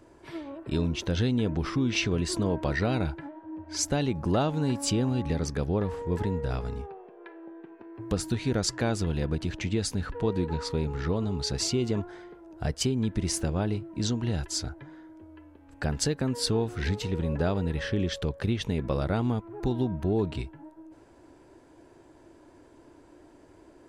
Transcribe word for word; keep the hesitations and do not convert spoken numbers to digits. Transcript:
и уничтожение бушующего лесного пожара стали главной темой для разговоров во Вриндаване. Пастухи рассказывали об этих чудесных подвигах своим женам и соседям, а те не переставали изумляться. В конце концов, жители Вриндавана решили, что Кришна и Баларама – полубоги.